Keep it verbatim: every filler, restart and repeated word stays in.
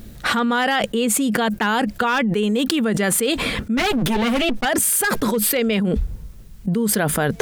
ہمارا اے سی کا تار کاٹ دینے کی وجہ سے میں گلہری پر سخت غصے میں ہوں۔ دوسرا فرد: